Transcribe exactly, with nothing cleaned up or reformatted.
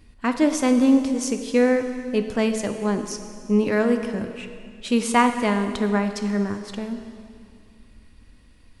After ascending to secure a place at once in the early coach, she sat down to write to her master.